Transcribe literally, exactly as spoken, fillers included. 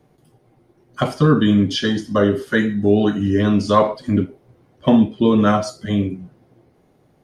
After being chased by a fake bull he ends up in Pamplona, Spain.